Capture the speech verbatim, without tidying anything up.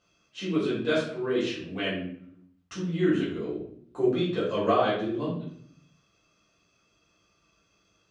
She was in desperation when, two years ago, Kobita arrived in London.